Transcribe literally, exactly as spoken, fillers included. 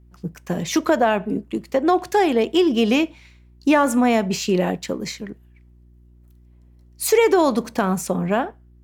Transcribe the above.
sıcaklıkta, şu kadar büyüklükte nokta ile ilgili yazmaya bir şeyler çalışırlar. Süre dolduktan sonra